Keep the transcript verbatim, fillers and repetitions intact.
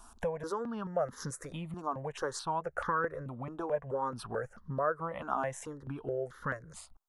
Though it is only a month since the evening on which I saw the card in the window at Wandsworth, Margaret and I seem to be old friends.